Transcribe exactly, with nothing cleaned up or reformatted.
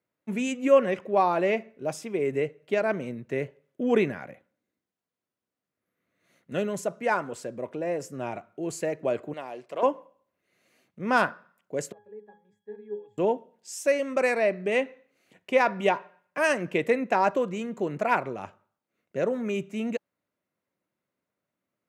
un video nel quale la si vede chiaramente urinare. Noi non sappiamo se è Brock Lesnar o se è qualcun altro, ma questo atleta misterioso sembrerebbe che abbia anche tentato di incontrarla per un meeting